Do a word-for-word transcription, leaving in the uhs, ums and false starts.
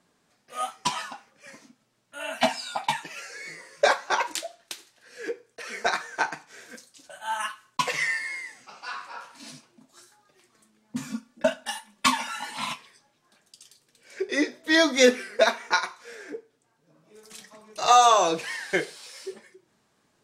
He's puking. Oh.